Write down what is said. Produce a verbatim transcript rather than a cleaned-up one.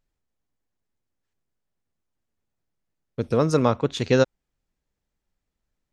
كنت بنزل مع كوتش كده.